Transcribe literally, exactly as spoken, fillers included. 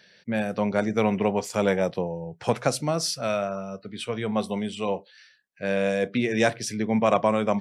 με τον καλύτερο τρόπο, θα έλεγα, το podcast μας. Το επεισόδιο μας, νομίζω, επί διάρκεισε λίγο παραπάνω, ήταν